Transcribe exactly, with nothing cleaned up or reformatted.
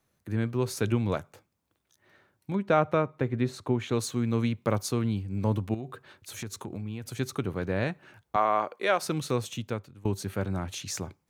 kdy mi bylo sedm let. Můj táta tehdy zkoušel svůj nový pracovní notebook, co všecko umí a co všecko dovede, a já jsem musel sčítat dvouciferná čísla.